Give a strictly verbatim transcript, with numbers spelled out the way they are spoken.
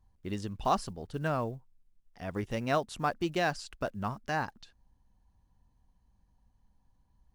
It is impossible to know. Everything else might be guessed, but not that.